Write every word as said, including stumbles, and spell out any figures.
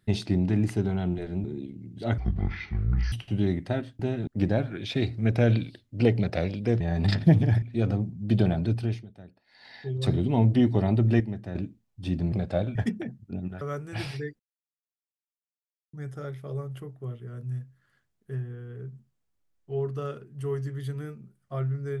Gençliğimde lise dönemlerinde arkadaşlarım stüdyoya gider de gider şey metal black metal de yani ya da bir dönemde thrash metal Eyvah. çalıyordum ama büyük oranda black metalciydim metal dönemler. Bende de black metal falan çok var yani. Ee, orada Joy Division'ın albümleri